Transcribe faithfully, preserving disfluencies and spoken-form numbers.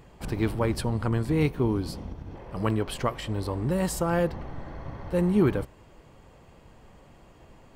to give way to oncoming vehicles, and when the obstruction is on their side, then you would have